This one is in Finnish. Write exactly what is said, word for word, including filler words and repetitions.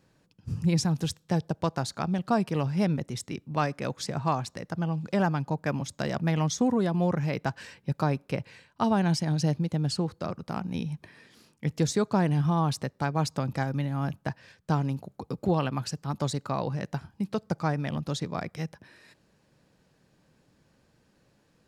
niin sanotusti täyttä potaskaa. Meillä kaikilla on hemmetisti vaikeuksia, haasteita. Meillä on elämän kokemusta ja meillä on suruja, murheita ja kaikkea. Avainasia on se, että miten me suhtaudutaan niihin. Että jos jokainen haaste tai vastoinkäyminen on, että tämä on niin kuin kuolemaksi, että tämä on tosi kauheata, niin totta kai meillä on tosi vaikeaa.